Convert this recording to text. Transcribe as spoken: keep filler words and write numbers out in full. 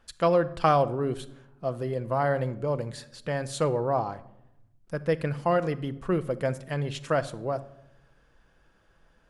Scullered tiled roofs of the environing buildings stand so awry that they can hardly be proof against any stress of weather.